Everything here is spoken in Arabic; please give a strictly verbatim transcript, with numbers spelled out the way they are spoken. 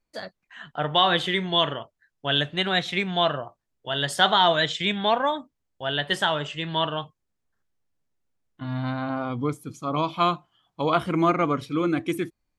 أربعة وعشرين مرة ولا اتنين وعشرين مرة ولا سبعة وعشرين مرة ولا تسعة وعشرين مرة؟ آه بص بصراحة، هو آخر مرة برشلونة كسب